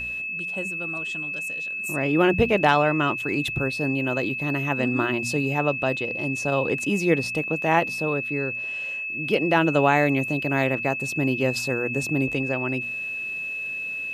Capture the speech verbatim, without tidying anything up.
because of emotional decisions. Right. You want to pick a dollar amount for each person, you know, that you kind of have in mm-hmm. mind. So you have a budget. And so it's easier to stick with that. So if you're getting down to the wire and you're thinking, all right, I've got this many gifts or this many things I want to